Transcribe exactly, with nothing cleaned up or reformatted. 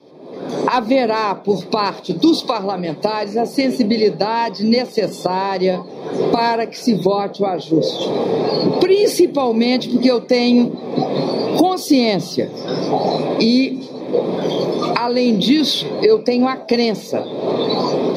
haverá, por parte dos parlamentares, a sensibilidade necessária para que se vote o ajuste. Principalmente porque eu tenho consciência e, além disso, eu tenho a crença